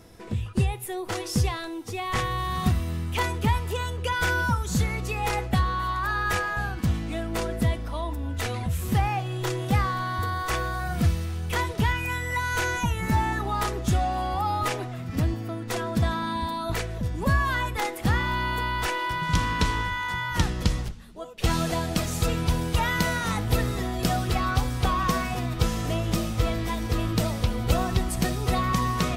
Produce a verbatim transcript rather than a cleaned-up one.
也曾会想家，看看天高世界大，任我在空中飞扬，看看人来人往中能否找到我爱的他。我飘荡的心呀，自由摇摆，每一片蓝天都有我的存在。